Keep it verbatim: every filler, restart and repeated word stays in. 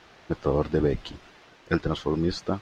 Metedor de Becky, el transformista